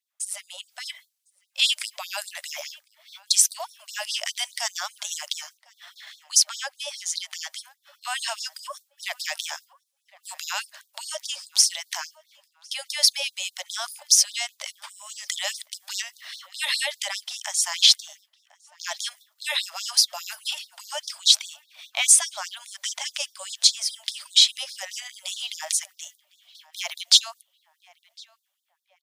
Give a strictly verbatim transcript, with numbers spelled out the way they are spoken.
زمین پر ایک باغ لگایا جس کو باغ عدن کا نام دیا گیا۔ اس باغ میں حضرت آدم اور حوا کو رکھا گیا۔ وہ باغ بہت ہی خوبصورت تھا کیونکہ اس میں بے پناہ خوبصورت پھول، درخت، پھل اور ہر طرح کی آسائش تھی۔ آدم اور حوا اس باغ میں بہت خوش تھے۔ ایسا معلوم ہوتا تھا کہ کوئی چیز ان کی خوشی میں خلل نہیں ڈال سکتی۔ پیارے بچوں،